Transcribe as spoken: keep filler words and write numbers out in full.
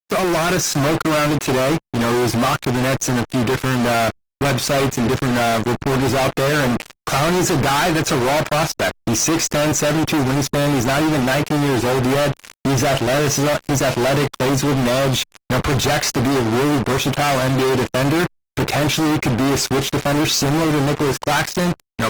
a lot of smoke around it today. You know, it was mocked to the Nets in a few different uh, websites and different uh, reporters out there. And Clowney's a guy that's a raw prospect. He's six ten, seventy-two wingspan. He's not even nineteen years old yet. He's athletic, he's athletic, plays with an edge, you know, projects to be a really versatile N B A defender. Potentially could be a switch defender similar to Nicholas Claxton. You know,